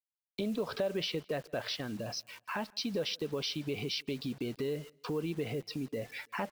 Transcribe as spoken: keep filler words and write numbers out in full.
این دختر به شدت بخشنده است. هر چی داشته باشی بهش بگی بده، فوری بهت میده. حتی